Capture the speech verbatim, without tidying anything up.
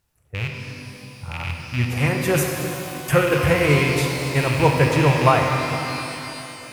Okay? Uh, you can't just turn the page in a book that you don't like.